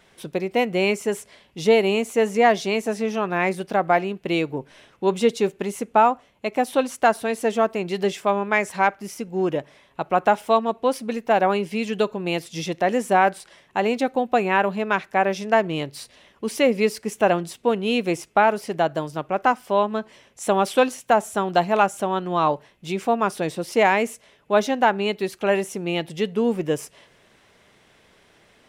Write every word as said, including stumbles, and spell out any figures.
superintendências, gerências e agências regionais do trabalho e emprego. O objetivo principal é que as solicitações sejam atendidas de forma mais rápida e segura. A plataforma possibilitará o envio de documentos digitalizados, além de acompanhar ou remarcar agendamentos. Os serviços que estarão disponíveis para os cidadãos na plataforma são a solicitação da relação anual de informações sociais, o agendamento e esclarecimento de dúvidas